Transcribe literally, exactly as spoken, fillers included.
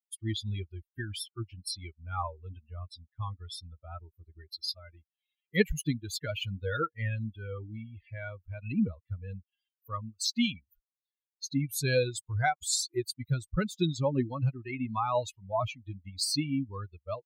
recently of the fierce urgency of now, Lyndon Johnson, Congress, and the battle for the Great Society. Interesting discussion there, and uh, we have had an email come in from Steve. Steve says, perhaps it's because Princeton is only one hundred eighty miles from Washington, D C, where the Belt